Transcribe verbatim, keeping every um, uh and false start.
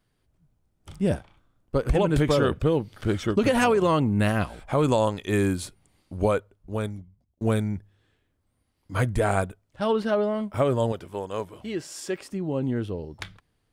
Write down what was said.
Yeah. But pull him and his picture, pull picture. Look at Howie Long now. Howie Long is what when when my dad. How old is Howie Long? Howie Long went to Villanova. He is sixty-one years old.